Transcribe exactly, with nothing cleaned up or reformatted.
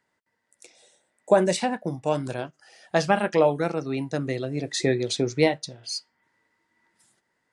Quan deixà de compondre, es va recloure reduint també la direcció i els seus viatges.